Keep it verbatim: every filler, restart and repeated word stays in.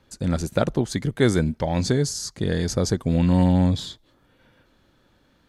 en las startups. Y creo que desde entonces, que es hace como unos